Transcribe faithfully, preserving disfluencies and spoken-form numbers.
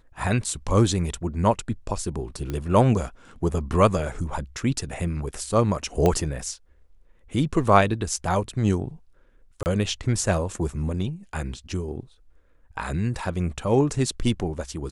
and supposing it would not be possible to live longer with a brother who had treated him with so much haughtiness, he provided a stout mule, furnished himself with money and jewels, and having told his people that he was